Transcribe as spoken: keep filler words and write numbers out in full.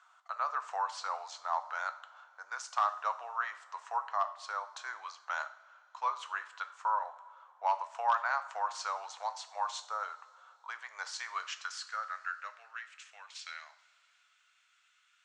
Another foresail was now bent, and this time double reefed, the foretopsail too was bent, close reefed and furled, while the fore and aft foresail was once more stowed, leaving the Sea Witch to scud under double reefed foresail.